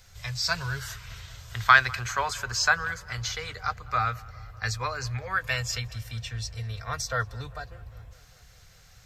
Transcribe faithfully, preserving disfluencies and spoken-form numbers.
and sunroof, and find the controls for the sunroof and shade up above, as well as more advanced safety features in the OnStar Blue button